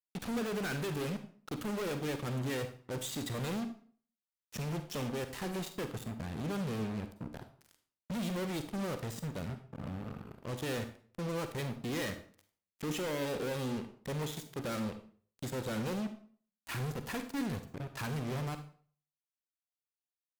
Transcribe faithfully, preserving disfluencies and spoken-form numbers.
통과되든 안 되든 그 통과 여부에 관계없이 저는 중국 정부의 타깃이 될 것입니다. 이런 내용이었습니다. 이 법이 통과가 됐습니다. 어, 어제 통과가 된 뒤에 조슈아 원 데모시스트당 비서장은 당에서 탈퇴를 했고요. 당이 위험하다.